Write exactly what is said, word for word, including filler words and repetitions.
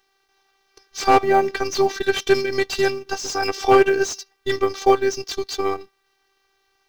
Fabian kann so viele Stimmen imitieren, dass es eine Freude ist, ihm beim Vorlesen zuzuhören.